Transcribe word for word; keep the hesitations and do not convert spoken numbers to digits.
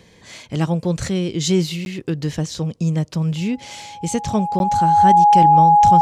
Elle a rencontré Jésus de façon inattendue et cette rencontre a radicalement transformé